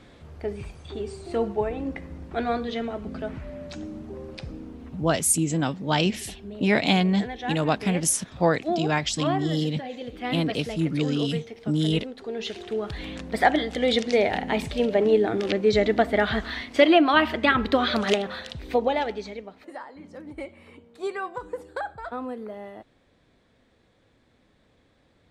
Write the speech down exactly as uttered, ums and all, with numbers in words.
Because he's so boring. أنا عنده جامعة بكرة. What season of life you're in, you know, what kind of support do you actually need, and if you really need. بس قبل قلت له يجيب لي ايس كريم فانيلا لانه بدي اجربها صراحه، صار لي ما بعرف قد ايه عم بتوهم عليها فولا بدي اجربها. زعلي جاب لي كيلو بوظه. عامل